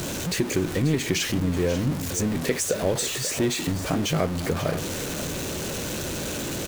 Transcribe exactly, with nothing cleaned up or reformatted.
Titel englisch geschrieben werden, sind die Texte ausschließlich in Panjabi gehalten.